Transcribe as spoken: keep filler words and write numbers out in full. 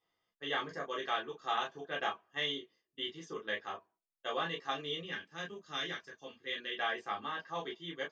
พยายามที่จะบริการลูกค้าทุกระดับให้ดีที่สุดเลยครับแต่ว่าในครั้งนี้เนี่ยถ้าลูกค้าอยากจะคอมเพลนใดๆสามารถเข้าไปที่เว็บ